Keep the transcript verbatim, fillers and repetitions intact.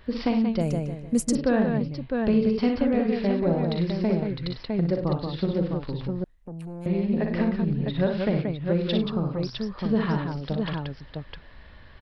The same day, Mister Burnley bade a temporary farewell to his favourite and departed for Liverpool. Mary accompanied her friend Rachel Holmes to the house of Doctor